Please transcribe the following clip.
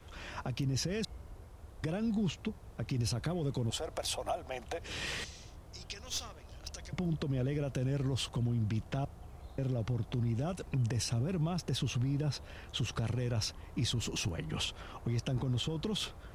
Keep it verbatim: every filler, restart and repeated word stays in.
a quienes es gran gusto, a quienes acabo de conocer personalmente y que no saben hasta qué punto me alegra tenerlos como invitados, tener la oportunidad de saber más de sus vidas, sus carreras y sus sueños. Hoy están con nosotros